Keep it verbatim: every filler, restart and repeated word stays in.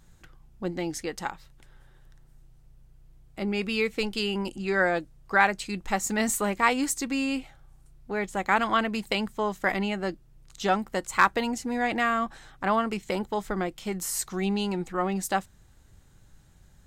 when things get tough. And maybe you're thinking you're a gratitude pessimist like I used to be, where it's like, I don't want to be thankful for any of the junk that's happening to me right now. I don't want to be thankful for my kids screaming and throwing stuff.